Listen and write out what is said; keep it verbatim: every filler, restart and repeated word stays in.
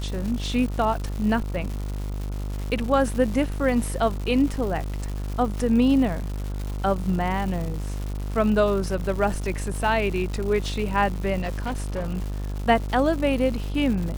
misfortune she thought nothing. It was the difference of intellect, of demeanor, of manners, from those of the rustic society to which she had been accustomed, that elevated him